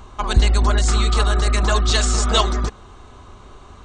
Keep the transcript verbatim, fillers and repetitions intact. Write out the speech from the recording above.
A nigga wanna see you kill a nigga, no justice, no.